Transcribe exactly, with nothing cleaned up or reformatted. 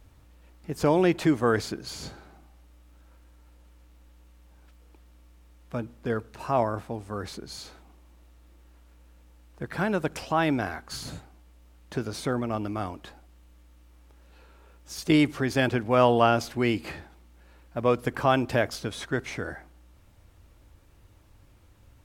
It's only two verses, but they're powerful verses. They're kind of the climax to the Sermon on the Mount. Steve presented well last week about the context of Scripture.